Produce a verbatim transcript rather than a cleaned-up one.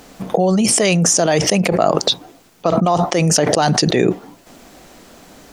Only things that I think about, but not things I plan to do.